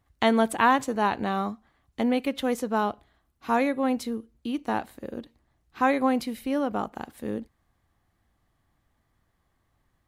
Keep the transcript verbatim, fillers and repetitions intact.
And let's add to that now and make a choice about how you're going to eat that food, how you're going to feel about that food.